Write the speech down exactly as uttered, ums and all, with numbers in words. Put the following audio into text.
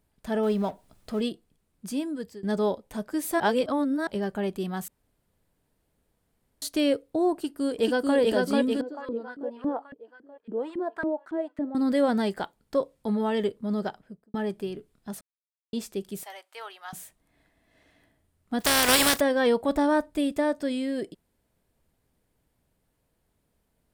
タロイモ、鳥、人物などたくさん上げ女描かれています。そして大きく描かれた人物の中にはロイマタを描いたものではないかと思われるものが含まれている、まあ、そうに指摘されております。またロイマタが横たわっていたという